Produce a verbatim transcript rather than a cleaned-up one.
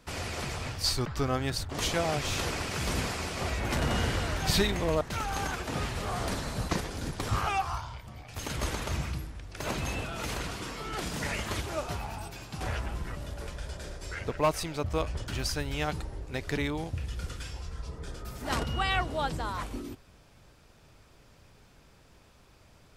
Co to na mě zkoušáš? Ty vole. Doplácím za to, že se nijak nekryju.